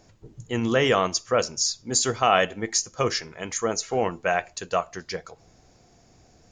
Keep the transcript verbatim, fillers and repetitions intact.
In Layon's presence, Mister Hyde mixed the potion and transformed back to Doctor Jekyll.